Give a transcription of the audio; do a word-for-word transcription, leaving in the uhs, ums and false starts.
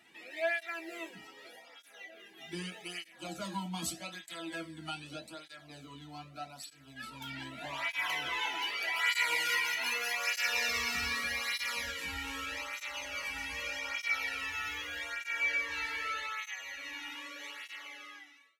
The, the, just a go massacre, they tell them, the manager tell them there's only one Donna Stevenson in the